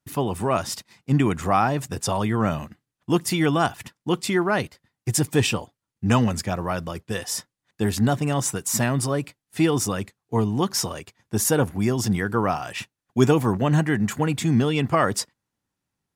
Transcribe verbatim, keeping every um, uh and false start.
full of rust into a drive that's all your own. Look to your left. Look to your right. It's official. No one's got a ride like this. There's nothing else that sounds like, feels like, or looks like the set of wheels in your garage. With over one hundred twenty-two million parts,